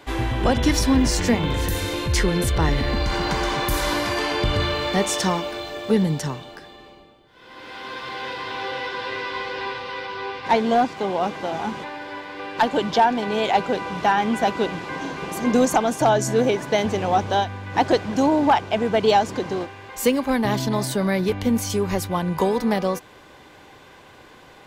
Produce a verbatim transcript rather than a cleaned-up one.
What gives one strength to inspire? Let's talk Women Talk. I love the water. I could jump in it, I could dance, I could do somersaults, do headstands in the water. I could do what everybody else could do. Singapore national swimmer Yip Pin Siew has won gold medals